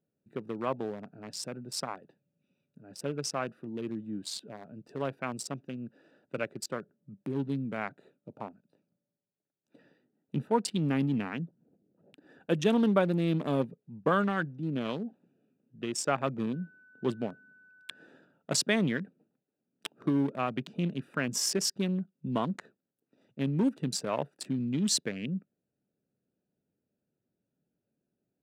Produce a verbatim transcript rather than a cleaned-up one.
of the rubble, and, and I set it aside. And I set it aside for later use uh, until I found something that I could start building back upon it. In fourteen ninety-nine, a gentleman by the name of Bernardino de Sahagún was born, a Spaniard who uh, became a Franciscan monk and moved himself to New Spain